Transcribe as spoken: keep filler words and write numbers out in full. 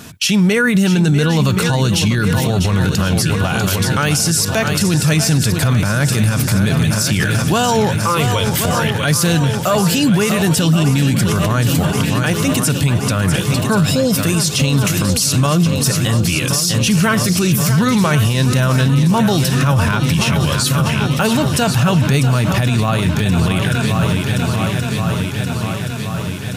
She married him she in the middle of a college year before one of the times he left. I suspect to entice him to come back and have commitments here. Well, I went for it. I said, oh, he waited until he knew he could provide for me. I think it's a pink diamond. Her whole face changed from smug to envious. She practically threw my hand down and mumbled how happy she was for me. I looked up how big my petty lie had been later.